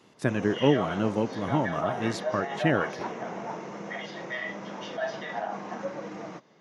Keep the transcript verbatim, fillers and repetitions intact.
Senator Owen of Oklahoma is part Cherokee.